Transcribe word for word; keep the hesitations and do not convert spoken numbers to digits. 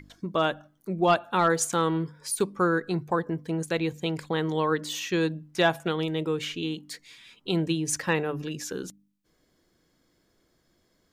but what are some super important things that you think landlords should definitely negotiate in these kind of leases?